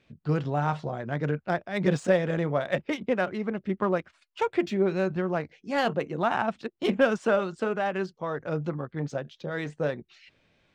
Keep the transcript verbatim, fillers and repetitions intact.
Good laugh line. I gotta I I gotta say it anyway. You know, even if people are like, "How could you?" Uh, they're like, "Yeah, but you laughed." You know, so so that is part of the Mercury and Sagittarius thing.